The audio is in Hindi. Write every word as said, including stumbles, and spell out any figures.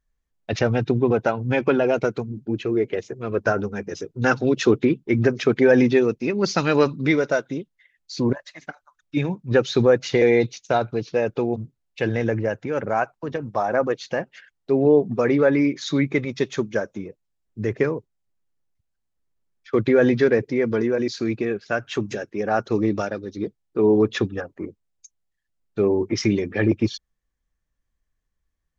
अच्छा मैं तुमको बताऊं, मेरे को लगा था तुम पूछोगे कैसे, मैं बता दूंगा कैसे। मैं हूँ छोटी, एकदम छोटी वाली जो होती है वो समय ब- भी बताती है। सूरज के साथ उठती हूँ जब सुबह छह सात बजता है तो वो चलने लग जाती है, और रात को जब बारह बजता है तो वो बड़ी वाली सुई के नीचे छुप जाती है। देखे हो? छोटी वाली जो रहती है बड़ी वाली सुई के साथ छुप जाती है, रात हो गई बारह बज गए तो वो छुप जाती है। तो इसीलिए घड़ी की।